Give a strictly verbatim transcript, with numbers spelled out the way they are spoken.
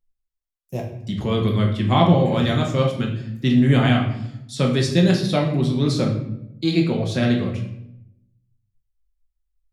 Ja. De prøvede godt nok Jim Harbaugh og de andre først, men det er de nye ejere. Så hvis denne sæson Russell Wilson ikke går særlig godt,